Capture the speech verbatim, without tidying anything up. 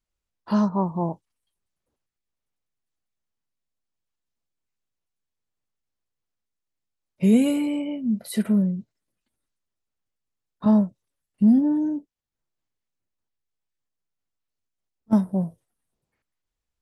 はあ、はあ、はあ。ええ、面白い。はあ、うーん。はあ、はあ。